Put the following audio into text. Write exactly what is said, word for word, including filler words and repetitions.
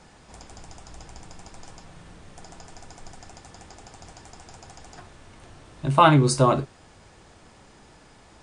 And finally we'll start